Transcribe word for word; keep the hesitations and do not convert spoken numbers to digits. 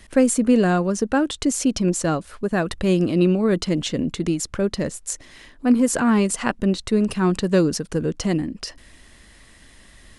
Frei Sibila was about to seat himself without paying any more attention to these protests, when his eyes happened to encounter those of the lieutenant.